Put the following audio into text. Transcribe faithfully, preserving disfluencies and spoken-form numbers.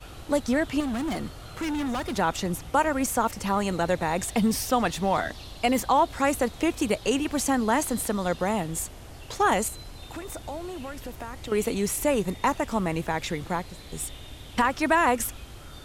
Like European linen, premium luggage options, buttery soft Italian leather bags, and so much more. And is all priced at fifty to eighty percent less than similar brands. Plus, Quince only works with factories that use safe and ethical manufacturing practices. Pack your bags